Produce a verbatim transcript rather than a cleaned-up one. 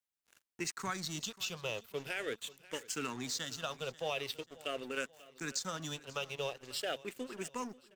this crazy Egyptian man from Harrods pops along. He says, you know, I'm going to buy this football club, I'm going to going to turn you into Man United in the South. We thought he was bonkers.